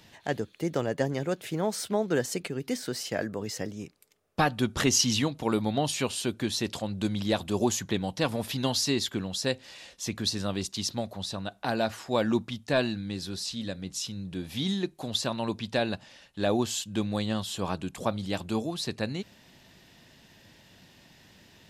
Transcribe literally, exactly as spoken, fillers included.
adoptée dans la dernière loi de financement de la sécurité sociale, Boris Allier. Pas de précision pour le moment sur ce que ces trente-deux milliards d'euros supplémentaires vont financer. Ce que l'on sait, c'est que ces investissements concernent à la fois l'hôpital, mais aussi la médecine de ville. Concernant l'hôpital, la hausse de moyens sera de trois milliards d'euros cette année.